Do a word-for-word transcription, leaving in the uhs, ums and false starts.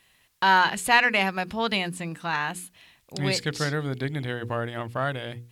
Uh, Saturday, I have my pole dancing class. You which... skipped right over the dignitary party on Friday.